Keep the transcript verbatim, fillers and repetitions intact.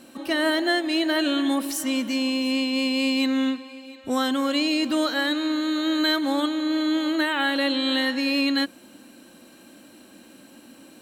كان من المفسدين ونريد أن نمن على الذين